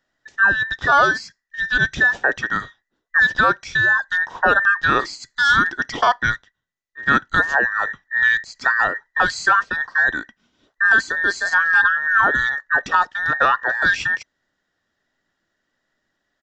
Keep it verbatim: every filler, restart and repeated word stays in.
Guys, you did a job today. I've got to include this and a topic that everyone needs to know, myself included. So this is how I'm talking about relationships.